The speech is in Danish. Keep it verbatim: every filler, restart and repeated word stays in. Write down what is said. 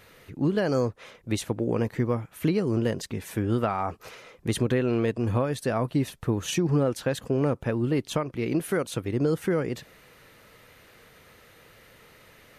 i udlandet, hvis forbrugerne køber flere udenlandske fødevarer. Hvis modellen med den højeste afgift på syv hundrede og halvtreds kroner per udledt ton bliver indført, så vil det medføre et